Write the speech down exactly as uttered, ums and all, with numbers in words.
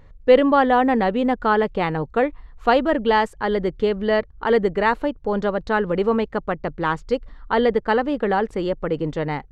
பெரும்பாலான நவீன கால கேனோக்கள் ஃபைபர் கிளாஸ் அல்லது கெவ்லர் அல்லது கிராஃபைட் போன்றவற்றால் வடிவமைக்கப்பட்ட பிளாஸ்டிக் அல்லது கலவைகளால் செய்யப்படுகின்றன.